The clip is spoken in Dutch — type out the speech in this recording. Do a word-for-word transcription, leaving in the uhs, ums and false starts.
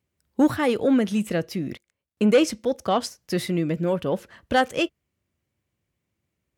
Hoe ga je om met literatuur? In deze podcast, Tussen Nu met Noordhof, praat ik